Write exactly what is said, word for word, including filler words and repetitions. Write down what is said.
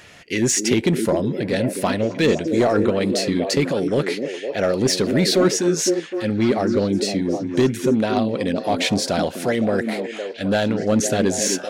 is taken from, again, Final Bid. We are going to take a look at our list of resources, and we are going to bid them now in an auction-style framework. And then once that is